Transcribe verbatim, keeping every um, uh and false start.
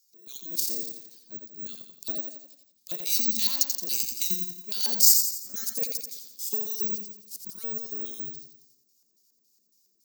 Don't be afraid. I, you know, but but in that place, in God's perfect, holy throne room,